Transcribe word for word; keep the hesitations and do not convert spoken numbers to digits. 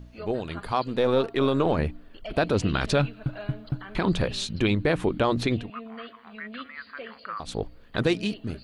born in Carbondale, Illinois, but that doesn't matter. Countess doing barefoot dancing to castle, and they eat me.